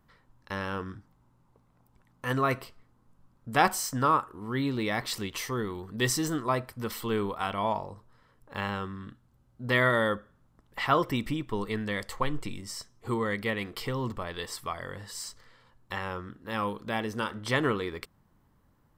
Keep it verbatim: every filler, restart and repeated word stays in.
Um, and like, that's not really actually true. This isn't like the flu at all. Um, there are healthy people in their twenties who are getting killed by this virus. Um, now, that is not generally the case.